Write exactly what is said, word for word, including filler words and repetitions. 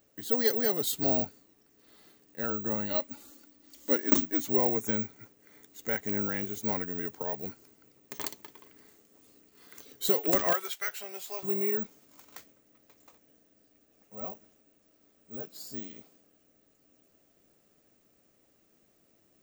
So we we have a small error going up, but it's it's well within specking in range. It's not going to be a problem. So what are the specs on this lovely meter? Well, let's see.